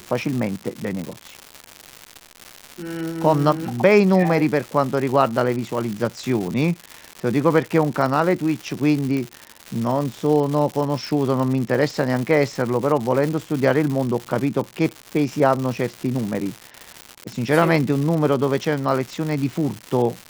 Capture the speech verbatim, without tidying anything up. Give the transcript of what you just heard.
facilmente dai negozi. Mm. Con bei numeri per quanto riguarda le visualizzazioni. Te lo dico perché è un canale Twitch, quindi non sono conosciuto, non mi interessa neanche esserlo, però volendo studiare il mondo ho capito che pesi hanno certi numeri. E sinceramente un numero dove c'è una lezione di furto